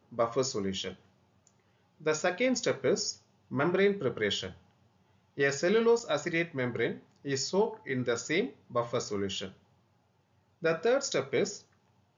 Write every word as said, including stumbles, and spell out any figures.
buffer solution. The second step is membrane preparation. A cellulose acetate membrane is soaked in the same buffer solution. The third step is